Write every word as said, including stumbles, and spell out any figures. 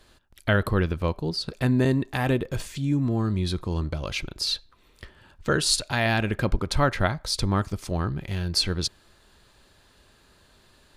I recorded the vocals and then added a few more musical embellishments. First, I added a couple guitar tracks to mark the form and serve as